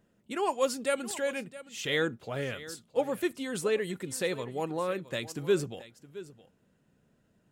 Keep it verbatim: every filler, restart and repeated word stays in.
You know what wasn't demonstrated? You know what wasn't demonstrated? Shared plans. Shared plans. Over fifty years later, you can save on one line thanks to Visible.